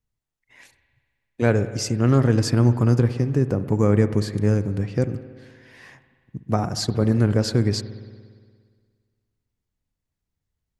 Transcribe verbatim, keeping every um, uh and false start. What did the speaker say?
Claro, y si no nos relacionamos con otra gente, tampoco habría posibilidad de contagiarnos. Va, suponiendo el caso de que... s-